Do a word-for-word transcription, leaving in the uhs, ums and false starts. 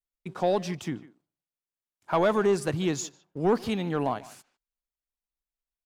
He called you to. However it is that He is working in your life.